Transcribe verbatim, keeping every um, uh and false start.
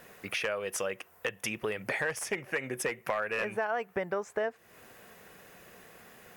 show, it's like a deeply embarrassing thing to take part in. Is that like Bindlestiff?